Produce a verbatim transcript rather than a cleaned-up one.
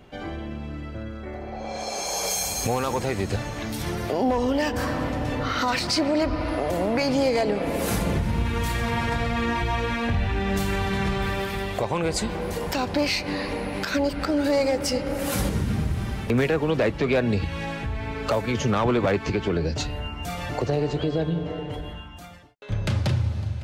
মোহনা কোথায় দিদা? মোহনা হাসছে বলে বেরিয়ে গেল। কখন গেছে? তা বেশ খানিকক্ষণ হয়ে গেছে। এই মেয়েটার কোনো দায়িত্ব জ্ঞান নেই, কাউকে কিছু না বলে বাড়ির থেকে চলে গেছে। কোথায় গেছে কে জানে।